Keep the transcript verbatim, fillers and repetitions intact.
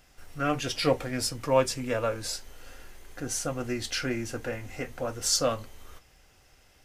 Now I'm just dropping in some brighter yellows because some of these trees are being hit by the sun.